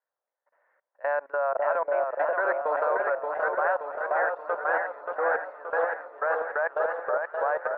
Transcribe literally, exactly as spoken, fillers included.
And uh, I don't mean to be critical, though, but last year's so bad, George, Fred, Rex, Rex, Mike,